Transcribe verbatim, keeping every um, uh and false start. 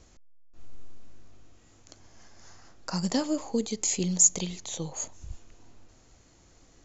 когда выходит фильм стрельцов